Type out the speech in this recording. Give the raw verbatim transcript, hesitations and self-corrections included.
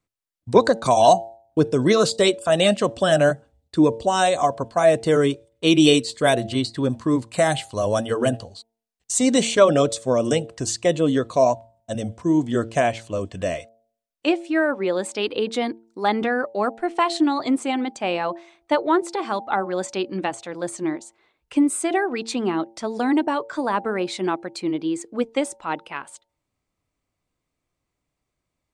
Book a call with the Real Estate Financial Planner to apply our proprietary eighty-eight strategies to improve cash flow on your rentals. See the show notes for a link to schedule your call and improve your cash flow today. If you're a real estate agent, lender, or professional in San Mateo that wants to help our real estate investor listeners, consider reaching out to learn about collaboration opportunities with this podcast.